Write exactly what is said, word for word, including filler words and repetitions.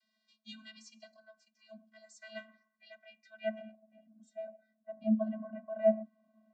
y una visita con un anfitrión a la sala de la prehistoria del, del museo. También podremos recorrer